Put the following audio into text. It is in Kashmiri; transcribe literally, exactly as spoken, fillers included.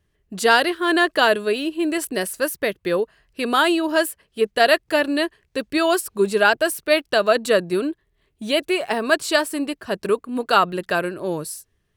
جارحانہ کاروٲیی ہنٛدِس نصفس پٮ۪ٹھ پیوٚو ہمایوٗں ہس یہِ طرک کرنہٕ تہٕ پیوٚس گجراتس پٮ۪ٹھ توجہ دِیُن ییٚتہِ احمد شاہ سٕنٛدِ خطرُک مُقابلہٕ کرُن اوس۔